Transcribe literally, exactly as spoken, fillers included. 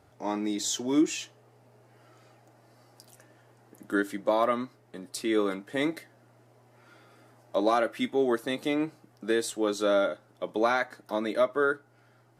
on the swoosh, Griffey bottom in teal and pink. A lot of people were thinking this was a, a black on the upper.